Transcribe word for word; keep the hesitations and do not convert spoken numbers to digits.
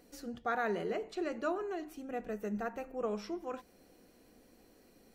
sunt paralele, cele două înălțimi reprezentate cu roșu vor